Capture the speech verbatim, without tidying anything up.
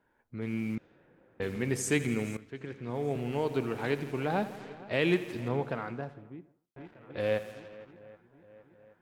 من من السجن ومن فكره ان هو مناضل والحاجات دي كلها، قالت ان هو كان عندها في البيت آه